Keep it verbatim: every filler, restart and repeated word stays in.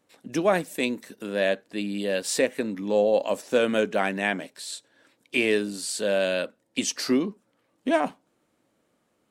Do I think that the uh, second law of thermodynamics is uh, is true? Yeah.